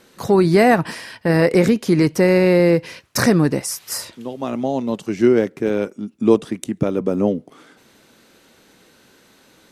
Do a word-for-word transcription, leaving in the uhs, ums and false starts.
Cros hier, euh, Eric, il était très modeste. Normalement, notre jeu est que l'autre équipe a le ballon.